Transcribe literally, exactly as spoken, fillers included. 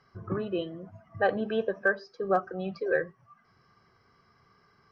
Greetings. Let me be the first to welcome you to Earth.